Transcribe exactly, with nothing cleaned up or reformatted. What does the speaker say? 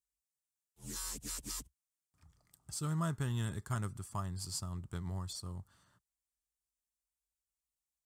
So in my opinion, it kind of defines the sound a bit more, so